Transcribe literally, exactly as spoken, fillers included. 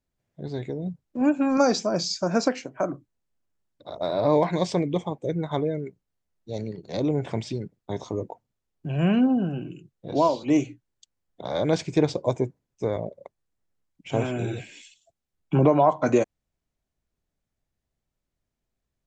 حاجه زي كده. مهم. نايس نايس، هي سكشن حلو. آه، هو احنا اصلا الدفعه بتاعتنا حاليا يعني اقل من خمسين هيتخرجوا. مم. واو يس. ليه؟ آه، ناس كتيره سقطت. آه، مش عارف مم. ليه. موضوع معقد يعني.